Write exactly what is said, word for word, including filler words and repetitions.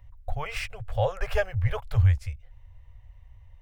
ক্ষয়িষ্ণু ফল দেখে আমি বিরক্ত হয়েছি।